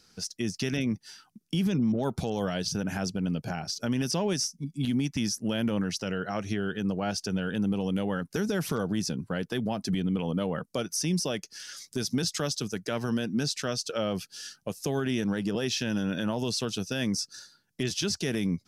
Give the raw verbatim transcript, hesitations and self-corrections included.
is getting even more polarized than it has been in the past. I mean, it's always, you meet these landowners that are out here in the West and they're in the middle of nowhere. They're there for a reason, right? They want to be in the middle of nowhere. But it seems like this mistrust of the government, mistrust of authority and regulation and, and all those sorts of things is just getting